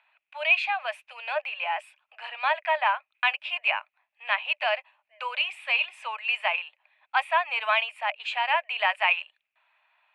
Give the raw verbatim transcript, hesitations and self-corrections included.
पुरेशा वस्तू न दिल्यास घरमालकाला आणखी द्या, नाहीतर दोरी सैल सोडली जाईल असा निर्वाणीचा इशारा दिला जाईल.